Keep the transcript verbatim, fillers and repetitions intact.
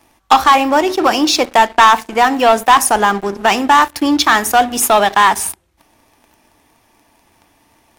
آخرین باری که با این شدت برف دیدم یازده سالم بود و این برف تو این چند سال بی سابقه است.